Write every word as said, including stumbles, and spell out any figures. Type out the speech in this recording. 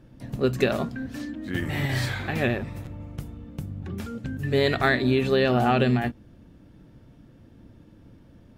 Let's go. Man, I gotta... Men aren't usually allowed in my